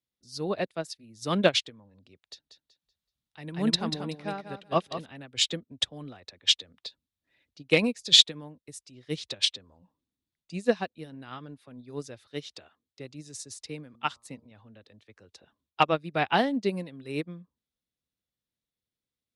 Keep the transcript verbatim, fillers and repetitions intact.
so etwas wie Sonderstimmungen gibt. Eine Mundharmonika wird oft in einer bestimmten Tonleiter gestimmt. Die gängigste Stimmung ist die Richterstimmung. Diese hat ihren Namen von Joseph Richter, der dieses System im achtzehnten Jahrhundert entwickelte. Aber wie bei allen Dingen im Leben